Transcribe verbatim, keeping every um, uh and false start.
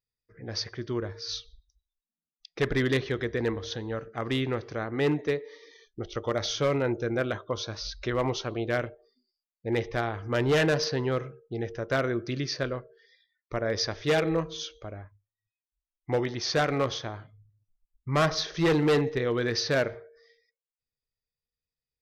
en las Escrituras. Qué privilegio que tenemos, Señor, abrir nuestra mente, nuestro corazón a entender las cosas que vamos a mirar en esta mañana, Señor, y en esta tarde. Utilízalo para desafiarnos, para movilizarnos a más fielmente obedecer